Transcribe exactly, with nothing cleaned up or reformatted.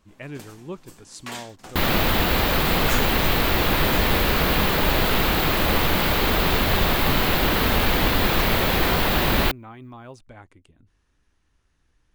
The editor looked at the small nine miles back again.